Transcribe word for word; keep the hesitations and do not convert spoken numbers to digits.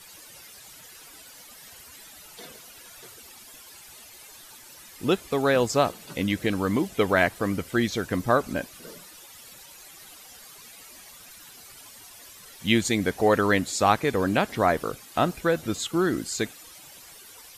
Lift the rails up, and you can remove the rack from the freezer compartment. Using the quarter-inch socket or nut driver, unthread the screws.